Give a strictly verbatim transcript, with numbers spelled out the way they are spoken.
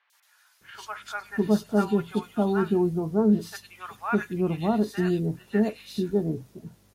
Шупашкарти спецсовете уҫӑлсан спецюрвар имелессе пӗлтереҫҫӗ.